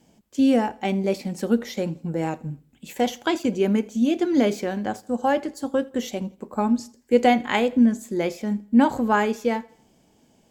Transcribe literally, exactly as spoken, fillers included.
dir ein Lächeln zurückschenken werden. Ich verspreche dir, mit jedem Lächeln, das du heute zurückgeschenkt bekommst, wird dein eigenes Lächeln noch weicher,